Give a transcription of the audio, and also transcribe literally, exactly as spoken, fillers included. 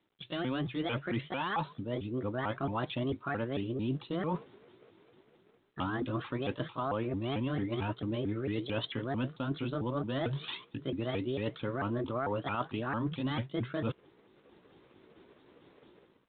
We went through that pretty fast, but you can go back and watch any part of it you need to. Uh, don't forget to follow your manual. You're going to have to maybe readjust your limit sensors a little bit. It's a good idea to run the door without the arm connected for the